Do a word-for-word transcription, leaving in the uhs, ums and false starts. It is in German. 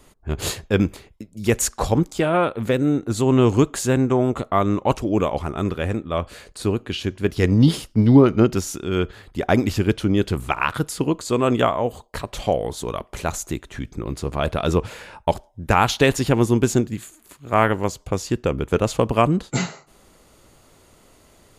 Ja. Ähm, jetzt kommt ja, wenn so eine Rücksendung an Otto oder auch an andere Händler zurückgeschickt wird, ja nicht nur ne, das, äh, die eigentliche retournierte Ware zurück, sondern ja auch Kartons oder Plastiktüten und so weiter. Also auch da stellt sich aber so ein bisschen die Frage, was passiert damit? Wird das verbrannt?